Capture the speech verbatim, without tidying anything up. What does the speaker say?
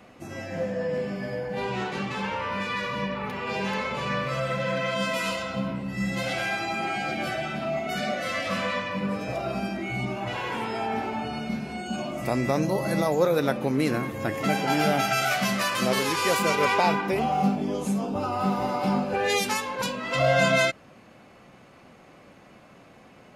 Están dando en la hora de la comida. Aquí la comida, la reliquia se reparte.